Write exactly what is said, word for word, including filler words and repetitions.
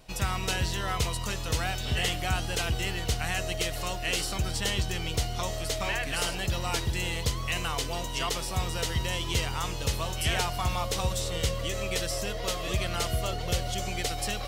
Time last year I almost quit the rap. Thank God that I didn't. I had to get focused. Hey, something changed in me. Hocus pocus. Now a nigga locked in, and I won't. Dropping songs every day, yeah, I'm devoted. Yeah, I'll find my potion. You can get a sip of it. We cannot fuck, but you can get the tip.